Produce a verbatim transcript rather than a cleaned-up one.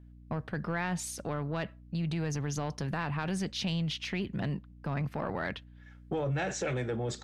or progress, or what you do as a result of that? How does it change treatment going forward? Well, and that's certainly the most